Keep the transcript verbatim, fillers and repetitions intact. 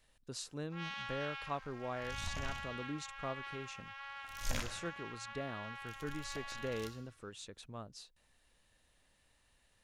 The slim, bare copper wire snapped on the least provocation, and the circuit was down for thirty-six days in the first six months.